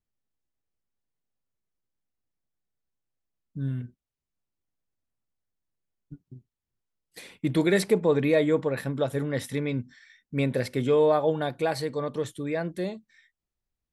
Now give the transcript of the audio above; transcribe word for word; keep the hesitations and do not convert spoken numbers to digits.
Mm. ¿Y tú crees que podría yo, por ejemplo, hacer un streaming mientras que yo hago una clase con otro estudiante?